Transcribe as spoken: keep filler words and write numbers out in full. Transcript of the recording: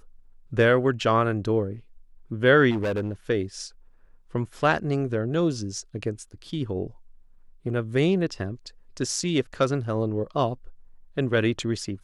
there were John and Dorry, very red in the face, from flattening their noses against the keyhole, in a vain attempt to see if Cousin Helen were up and ready to receive